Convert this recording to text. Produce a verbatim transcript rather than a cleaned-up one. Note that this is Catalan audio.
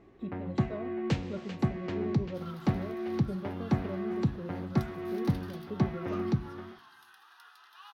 I per això, la Conselleria de Governació convoca els premis estudiants d'Institut del Govern